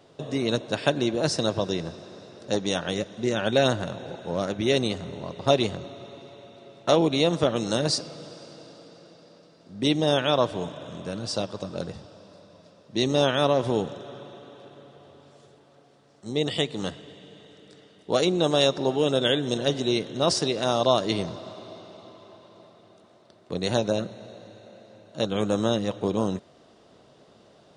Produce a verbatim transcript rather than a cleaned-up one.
يؤدي إلى التحلي بأسنى فضيلة أي بأعلاها وأبينها وأظهرها، أو لينفع الناس بما عرفوا، عندنا ساقط الألف، بما عرفوا من حكمة، وإنما يطلبون العلم من أجل نصر آرائهم. ولهذا العلماء يقولون